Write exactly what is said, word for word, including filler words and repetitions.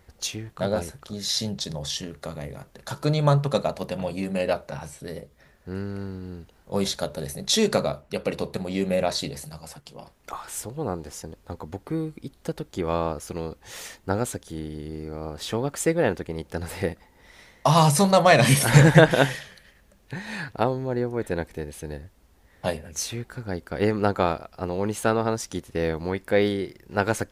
中華街か。長崎新地の中華街があって、角煮まんとかがとても有名だったはずで、うーん。美味しかったですね。中華がやっぱりとっても有名らしいです、長崎は。あ、そうなんですね。なんか僕行った時は、その、長崎は小学生ぐらいの時に行ったので、ああ、そんな前なんですね。あんまり覚えてなくてですね。はいはい。中華街か。え、なんか、あの、大西さんの話聞いてて、もう一回長崎